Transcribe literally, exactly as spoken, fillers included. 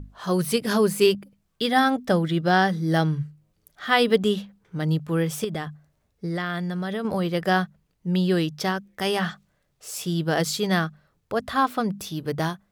ꯍꯧꯖꯤꯛ ꯍꯧꯖꯤꯛ ꯏꯔꯥꯡ ꯇꯧꯔꯤꯕ ꯂꯝ ꯍꯥꯏꯕꯗꯤ ꯃꯅꯤꯄꯨꯔ ꯑꯁꯤꯗ ꯂꯥꯟꯅ ꯃꯔꯝ ꯑꯣꯏꯔꯒ ꯃꯤꯑꯣꯏ ꯆꯥ ꯀꯌꯥ ꯁꯤꯕ ꯑꯁꯤꯅ ꯄꯣꯠꯊꯥꯐꯝ ꯊꯤꯕꯗ